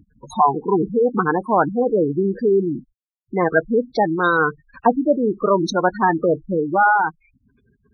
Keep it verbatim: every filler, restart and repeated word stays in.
ของกรุงเทพมหานครให้เร็วยิ่งขึ้นนายประพิตรจันมาอธิบดีกรมชลประทานเปิดเผยว่า